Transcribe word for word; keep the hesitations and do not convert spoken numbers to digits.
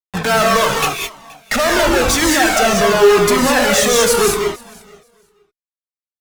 Bad luck. Comment what you got down below. Do not share us with